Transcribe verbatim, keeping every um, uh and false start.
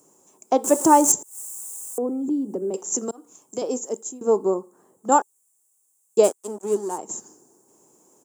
Advertise only the maximum that is achievable, not get in real life.